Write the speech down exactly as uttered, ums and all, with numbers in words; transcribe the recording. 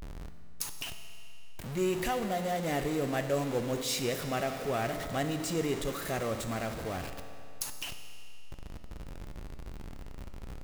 Dhi kauna nyanya ariyo madongo mochiek marakwar manitiere tok karot marakwar.